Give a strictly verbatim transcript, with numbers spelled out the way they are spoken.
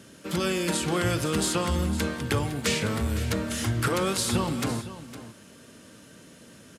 Place where the sun don't shine, 'cause someone